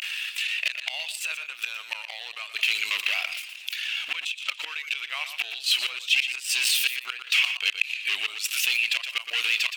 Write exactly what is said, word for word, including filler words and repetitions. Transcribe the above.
And all seven of them are all about the kingdom of God, which, according to the Gospels, was Jesus' favorite topic. It was the thing he talked about more than he talked